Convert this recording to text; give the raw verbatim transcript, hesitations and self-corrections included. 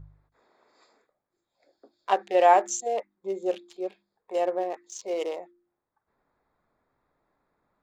операция дезертир первая серия